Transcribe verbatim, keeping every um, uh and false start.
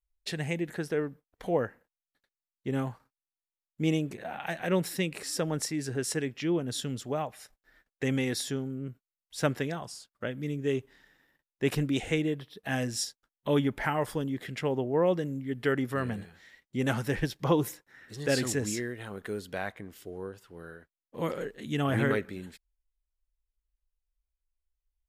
shouldn't hate it because they're poor, you know? Meaning, I, I don't think someone sees a Hasidic Jew and assumes wealth. They may assume something else, right? Meaning they they can be hated as, oh, you're powerful and you control the world and you're dirty vermin. Yeah. You know, there's both. Isn't that it so exists. Weird how it goes back and forth where... Or, you know, I heard... might be in